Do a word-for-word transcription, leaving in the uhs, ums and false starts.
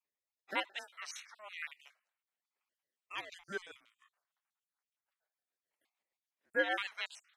have been destroyed. I was good. There is this